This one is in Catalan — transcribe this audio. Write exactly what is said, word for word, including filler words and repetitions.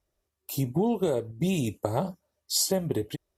Qui vulga vi i pa, sembre primer.